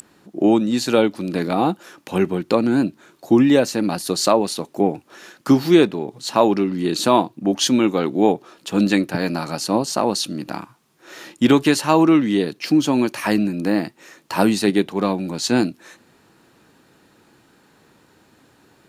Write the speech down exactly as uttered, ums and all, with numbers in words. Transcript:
온 이스라엘 군대가 벌벌 떠는 골리앗에 맞서 싸웠었고 그 후에도 사울을 위해서 목숨을 걸고 전쟁터에 나가서 싸웠습니다. 이렇게 사울을 위해 충성을 다했는데 다윗에게 돌아온 것은